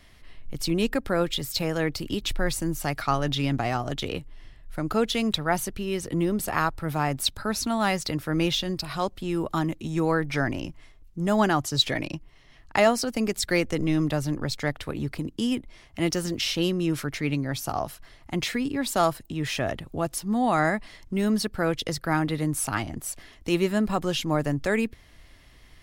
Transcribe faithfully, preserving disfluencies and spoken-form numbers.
Its unique approach is tailored to each person's psychology and biology. From coaching to recipes, Noom's app provides personalized information to help you on your journey, no one else's journey. I also think it's great that Noom doesn't restrict what you can eat, and it doesn't shame you for treating yourself. And treat yourself you should. What's more, Noom's approach is grounded in science. They've even published more than thirty...